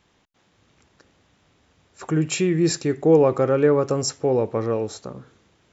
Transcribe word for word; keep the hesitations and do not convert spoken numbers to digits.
включи виски кола королева танцпола пожалуйста